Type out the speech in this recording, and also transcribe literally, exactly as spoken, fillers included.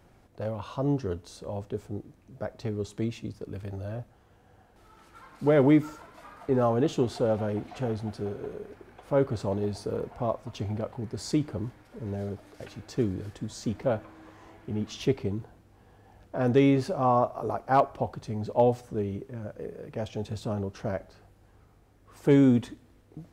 There are hundreds of different bacterial species that live in there. Where we've, in our initial survey, chosen to focus on is a part of the chicken gut called the cecum, and there are actually two, there are two ceca in each chicken. And these are like outpocketings of the uh, gastrointestinal tract. Food